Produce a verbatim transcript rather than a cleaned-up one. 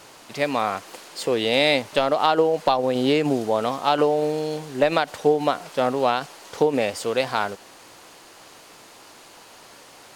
ဒီထဲမှာဆိုရင်ကျွန်တော်တို့အားလုံးပါဝင်ရေးမှုပေါ့နော်အားလုံးလက်မှတ်ထိုးမှကျွန်တော်တို့ကထိုးမယ်ဆိုတဲ့ဟာ